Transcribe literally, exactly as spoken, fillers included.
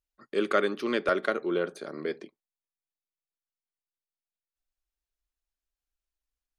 elkar entzun eta elkar ulertzean beti.